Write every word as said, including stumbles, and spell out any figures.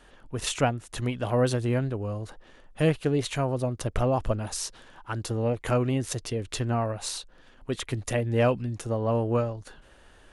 With strength to meet the horrors of the underworld, Hercules travelled on to Peloponnes and to the Laconian city of Taenarus, which contained the opening to the lower world.